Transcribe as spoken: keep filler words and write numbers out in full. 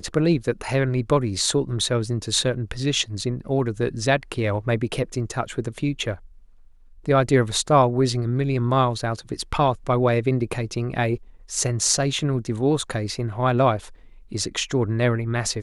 to believe that the heavenly bodies sort themselves into certain positions in order that Zadkiel may be kept in touch with the future. The idea of a star whizzing a million miles out of its path by way of indicating a sensational divorce case in high life is extraordinarily massive.